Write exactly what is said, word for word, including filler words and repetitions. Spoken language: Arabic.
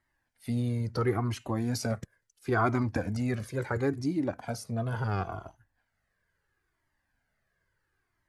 في طريقة مش كويسة، في عدم تقدير، في الحاجات دي لا، حاسس ان انا